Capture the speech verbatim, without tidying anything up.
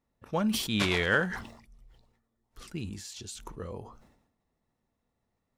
One here. Please just grow.